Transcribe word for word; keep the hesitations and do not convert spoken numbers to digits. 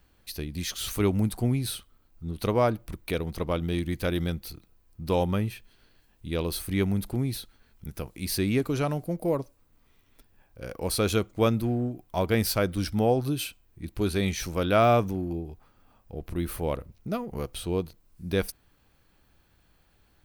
Isto aí diz que sofreu muito com isso no trabalho, porque era um trabalho maioritariamente de homens e ela sofria muito com isso. Então, isso aí é que eu já não concordo. Uh, ou seja, quando alguém sai dos moldes e depois é enxovalhado ou, ou por aí fora. Não, a pessoa deve...